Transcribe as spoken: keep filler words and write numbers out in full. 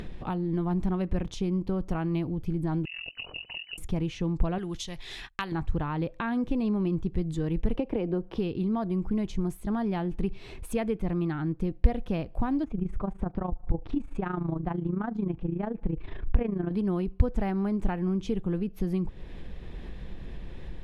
al novantanove per cento, tranne utilizzando schiarisce un po' la luce, al naturale, anche nei momenti peggiori, perché credo che il modo in cui noi ci mostriamo agli altri sia determinante, perché quando si discosta troppo chi siamo dall'immagine che gli altri prendono di noi, potremmo entrare in un circolo vizioso in cui